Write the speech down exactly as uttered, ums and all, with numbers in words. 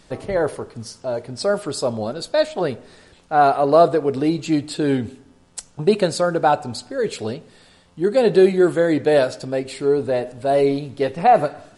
The care for uh, concern for someone, especially uh, a love that would lead you to be concerned about them spiritually, you're going to do your very best to make sure that they get to heaven.